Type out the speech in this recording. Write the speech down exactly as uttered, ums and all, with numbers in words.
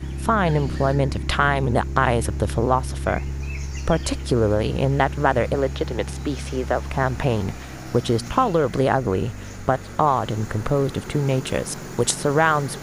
fine employment of time in the eyes of the philosopher, particularly in that rather illegitimate species of campaign, which is tolerably ugly, but odd and composed of two natures, which surrounds